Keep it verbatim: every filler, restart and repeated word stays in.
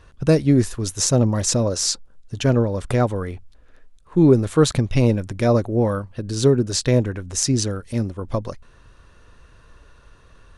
But that youth was the son of Marcellus, the general of cavalry, who in the first campaign of the Gallic War had deserted the standard of the Caesar and the Republic.